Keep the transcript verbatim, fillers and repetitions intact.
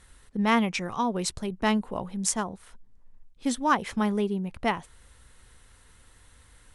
The manager always played Banquo himself. His wife, my Lady Macbeth,